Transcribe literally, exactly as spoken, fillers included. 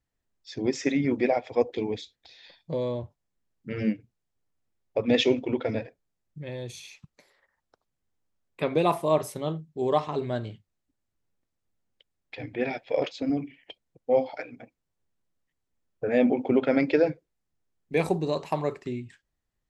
سويسري وبيلعب في خط الوسط. اه. امم طب ماشي، قول كله كمان. ماشي. كان بيلعب في ارسنال وراح المانيا. كان بيلعب في ارسنال، راح المانيا. تمام، قول كله كمان كده. بياخد بطاقات حمراء كتير.